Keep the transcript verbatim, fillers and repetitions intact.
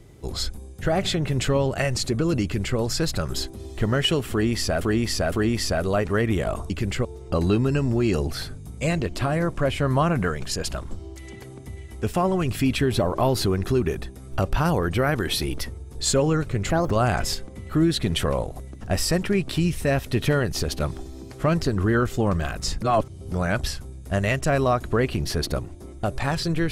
traction control and stability control systems, commercial-free sat free sat free satellite radio, control, aluminum wheels, and a tire pressure monitoring system. The following features are also included: a power driver's seat, solar control glass, cruise control, a Sentry key theft deterrent system, front and rear floor mats, lamps, an anti-lock braking system, a passenger